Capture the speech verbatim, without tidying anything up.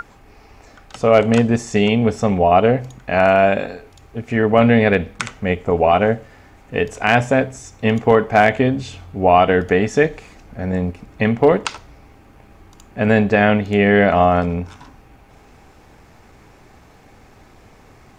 So I've made this scene with some water. Uh, if you're wondering how to make the water, it's assets, import package, water basic, and then import. And then down here on